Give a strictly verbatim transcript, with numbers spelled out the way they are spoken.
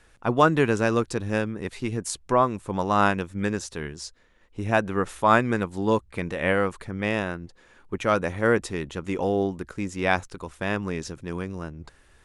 I wondered as I looked at him if he had sprung from a line of ministers. He had the refinement of look and air of command, which are the heritage of the old ecclesiastical families of New England.